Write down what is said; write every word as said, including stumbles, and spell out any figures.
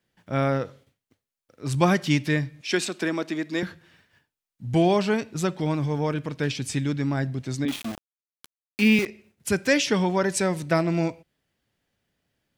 е, збагатіти, щось отримати від них. Божий закон говорить про те, що ці люди мають бути знищені. І це те, що говориться в даному